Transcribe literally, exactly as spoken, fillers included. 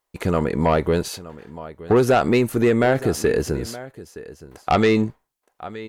economic migrants. What does that mean for the American citizens? I mean, I mean,